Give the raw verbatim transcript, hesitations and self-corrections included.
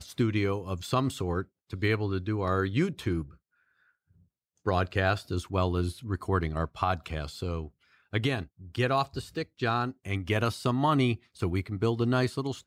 studio of some sort to be able to do our YouTube broadcast as well as recording our podcast. So again, get off the stick, John, and get us some money so we can build a nice little